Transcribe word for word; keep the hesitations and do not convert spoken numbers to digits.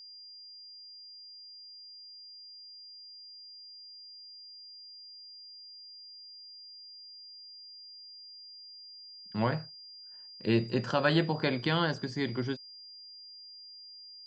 Ouais. Et, et travailler pour quelqu'un, est-ce que c'est quelque chose...